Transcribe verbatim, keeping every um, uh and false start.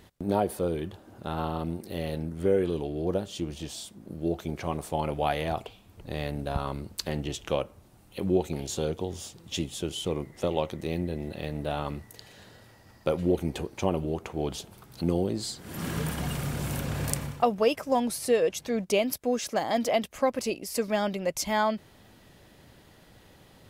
No food um, and very little water. She was just walking, trying to find a way out, and um, and just got walking in circles. She sort of felt like at the end, and and um, but walking, to, trying to walk towards noise. A week-long search through dense bushland and properties surrounding the town